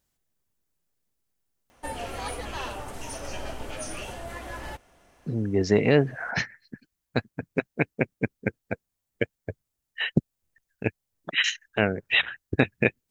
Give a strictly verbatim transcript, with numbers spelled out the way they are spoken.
الجزائر.